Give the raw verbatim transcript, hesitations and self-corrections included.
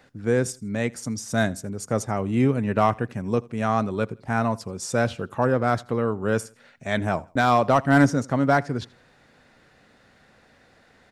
this makes some sense and discuss how you and your doctor can look beyond the lipid panel to assess your cardiovascular risk and health. Now, Doctor Anderson is coming back to the